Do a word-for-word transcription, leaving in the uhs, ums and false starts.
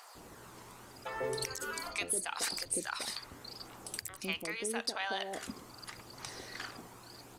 Good stuff, good stuff. Okay, go use that toilet.